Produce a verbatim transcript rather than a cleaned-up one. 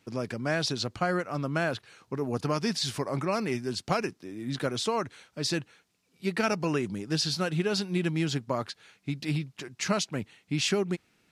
like a mask. There's a pirate on the mask. What, what about this? This is for Angrani. There's a pirate. He's got a sword. I said, you got to believe me. This is not. He doesn't need a music box. He he trust me. He showed me.